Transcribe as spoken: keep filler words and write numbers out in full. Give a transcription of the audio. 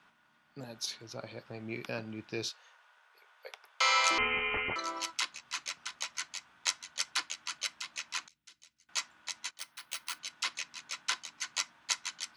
That's because I had my mute unmute this.